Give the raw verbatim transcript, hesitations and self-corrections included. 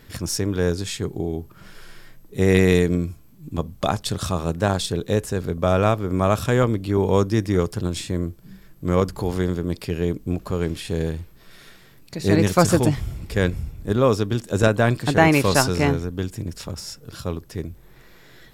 נכנסים לאיזשהו אה, מבט של חרדה, של עצב ובעלה, ובמהלך היום הגיעו עוד ידיעות על אנשים מאוד קרובים ומכירים, מוכרים ש... קשה לתפוס את זה. כן. לא, זה, בלתי, זה עדיין קשה עדיין לתפוס, אפשר, זה, כן. זה בלתי נתפס לחלוטין.